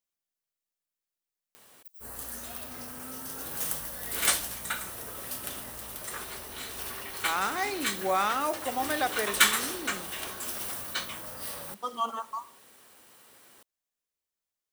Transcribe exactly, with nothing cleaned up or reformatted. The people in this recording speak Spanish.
Ay, wow, ¿cómo me la perdí? No, no, no, no.